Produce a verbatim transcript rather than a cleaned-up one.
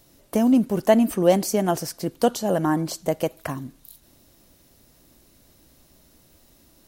Té una important influència en els escriptors alemanys d'aquest camp.